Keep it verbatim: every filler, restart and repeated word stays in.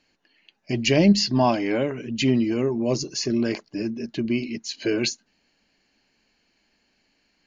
James Meyer, Junior was selected to be its first